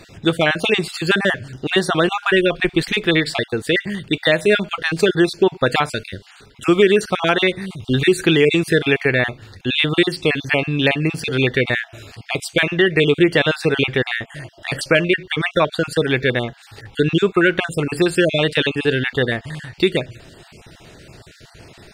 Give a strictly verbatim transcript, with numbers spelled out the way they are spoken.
जो financial institution है उन्हें समझना पड़ेगा अपने पिछले क्रेडिट साइकिल से कि कैसे हम पोटेंशियल रिस्क को बचा सकें। जो भी रिस्क हमारे रिस्क लेयरिंग से रिलेटेड है, लेवरेज लैंडिंग से रिलेटेड है, एक्सपेंडेड डिलीवरी चैनल से रिलेटेड है, एक्सपेंडेड पेमेंट ऑप्शन से रिलेटेड है, जो न्यू प्रोडक्ट एंड सर्विसेज से हमारे चैलेंजेस से रिलेटेड है, ठीक है।